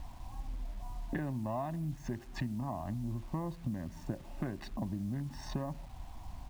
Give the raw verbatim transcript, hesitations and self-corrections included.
In nineteen sixty-nine, the first man set foot on the moon's surface.